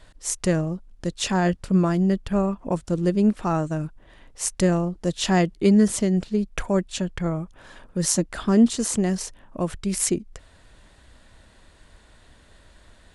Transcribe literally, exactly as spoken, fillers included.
Still, the child reminded her of the living father. Still, the child innocently tortured her with the consciousness of deceit.